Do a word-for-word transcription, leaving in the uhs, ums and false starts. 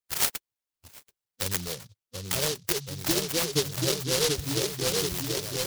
anymore. I don't